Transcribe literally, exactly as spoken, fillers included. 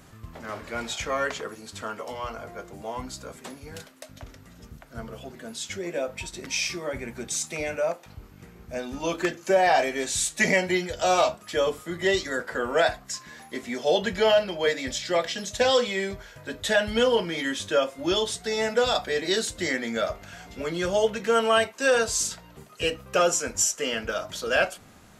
Now the gun's charged, everything's turned on. I've got the long stuff in here. And I'm going to hold the gun straight up just to ensure I get a good stand up. And look at that, it is standing up. Joe Fugate, you're correct. If you hold the gun the way the instructions tell you, the ten millimeter stuff will stand up. It is standing up. When you hold the gun like this, it doesn't stand up. So that's